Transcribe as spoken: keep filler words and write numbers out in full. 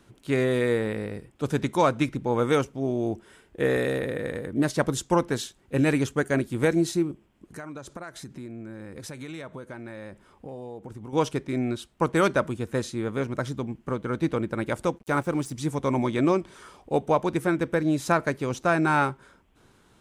και το θετικό αντίκτυπο βεβαίως που ε, μιας και από τις πρώτες ενέργειες που έκανε η κυβέρνηση, κάνοντας πράξη την εξαγγελία που έκανε ο Πρωθυπουργός και την προτεραιότητα που είχε θέσει, βεβαίως μεταξύ των προτεραιοτήτων ήταν και αυτό, και αναφέρουμε στην ψήφο των ομογενών, όπου από ό,τι φαίνεται παίρνει σάρκα και οστά ένα